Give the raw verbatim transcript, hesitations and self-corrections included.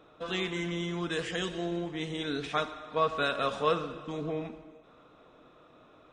ليدحضوا به الحق فأخذتهم